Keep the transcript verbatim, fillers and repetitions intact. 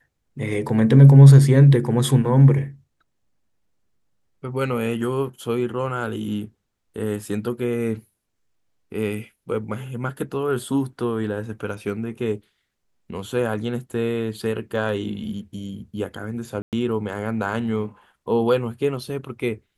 Eh, coménteme cómo se siente, cómo es su nombre. Pues bueno, eh, yo soy Ronald y eh, siento que eh, pues, más, es más que todo el susto y la desesperación de que, no sé, alguien esté cerca y, y, y- y acaben de salir o me hagan daño. O bueno, es que no sé, porque